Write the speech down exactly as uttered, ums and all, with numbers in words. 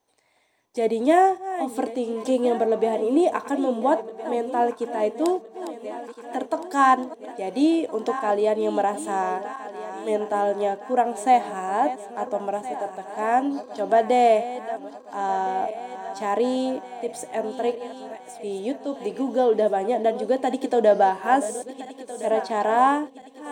Jadinya overthinking yang berlebihan ini akan membuat mental kita itu tertekan. Jadi untuk kalian yang merasa mentalnya kurang sehat atau merasa tertekan, coba deh uh, cari tips and trick di YouTube, di Google udah banyak, dan juga tadi kita udah bahas cara-cara